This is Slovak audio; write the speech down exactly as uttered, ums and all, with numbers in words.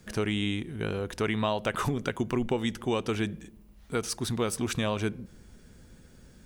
ktorý, ktorý mal takú, takú prúpovidku a to, že ja to skúsim povedať slušne, ale že